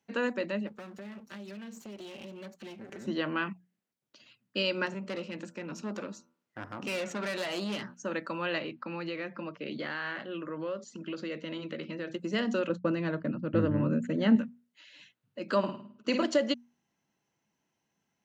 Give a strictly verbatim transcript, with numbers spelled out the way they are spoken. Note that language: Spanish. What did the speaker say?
dependencia. Por ejemplo, hay una serie en Netflix que se llama eh, Más inteligentes que nosotros, Ajá. que es sobre la I A, sobre cómo la cómo llega como que ya los robots incluso ya tienen inteligencia artificial, entonces responden a lo que nosotros les vamos Ujú. enseñando. Eh, como, tipo ChatGPT,